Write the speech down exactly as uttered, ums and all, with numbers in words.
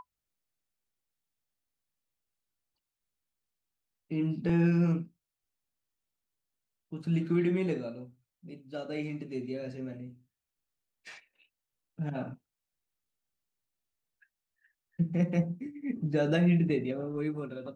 Hint कुछ liquid में लगा लो। ये ज्यादा ही हिंट दे दिया वैसे मैंने। हाँ। ज्यादा हिंट दे दिया, मैं वही बोल रहा था।